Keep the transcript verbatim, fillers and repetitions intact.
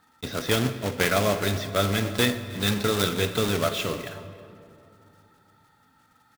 La organización operaba principalmente dentro del gueto de Varsovia.